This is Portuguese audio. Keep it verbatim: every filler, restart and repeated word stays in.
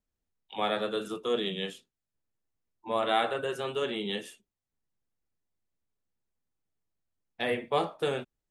Morada das Andorinhas. Morada das Andorinhas. É importante.